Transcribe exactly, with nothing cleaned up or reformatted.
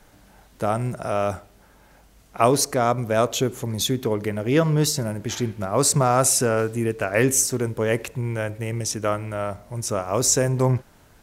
dann äh, Ausgaben, Wertschöpfung in Südtirol generieren müssen, in einem bestimmten Ausmaß. Äh, die Details zu den Projekten entnehmen Sie dann äh, unserer Aussendung.